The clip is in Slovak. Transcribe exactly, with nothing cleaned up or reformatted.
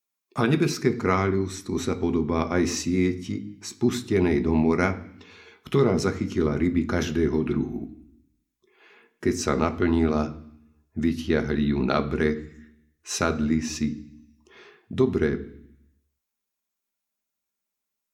A nebeské kráľovstvo sa podobá aj sieti spustenej do mora, ktorá zachytila ryby každého druhu. Keď sa naplnila, vytiahli ju na breh, sadli si. Dobre,